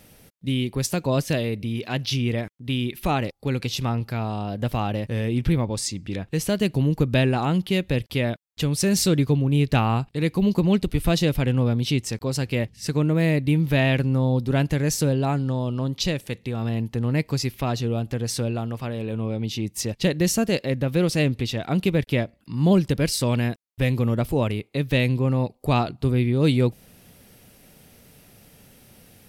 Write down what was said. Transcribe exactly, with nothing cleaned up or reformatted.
di questa cosa è di agire, di fare quello che ci manca da fare eh, il prima possibile. L'estate è comunque bella anche perché c'è un senso di comunità ed è comunque molto più facile fare nuove amicizie, cosa che secondo me d'inverno, durante il resto dell'anno non c'è effettivamente, non è così facile durante il resto dell'anno fare le nuove amicizie. Cioè d'estate è davvero semplice, anche perché molte persone vengono da fuori e vengono qua dove vivo io.